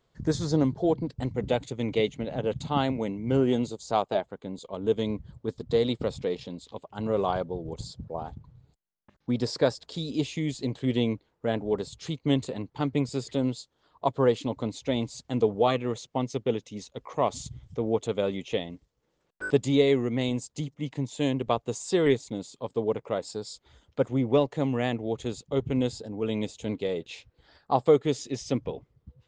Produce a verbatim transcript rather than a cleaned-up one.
This was an important and productive engagement at a time when millions of South Africans are living with the daily frustrations of unreliable water supply. We discussed key issues including Rand Water's treatment and pumping systems, operational constraints, and the wider responsibilities across the water value chain. The D A remains deeply concerned about the seriousness of the water crisis, but we welcome Rand Water's openness and willingness to engage. Our focus is simple: